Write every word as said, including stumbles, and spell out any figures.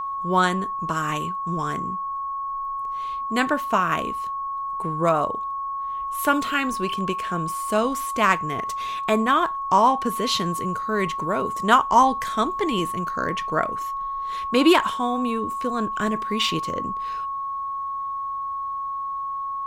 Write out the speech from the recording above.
one by one. Number five, grow. Sometimes we can become so stagnant, and not all positions encourage growth. Not all companies encourage growth. Maybe at home you feel unappreciated.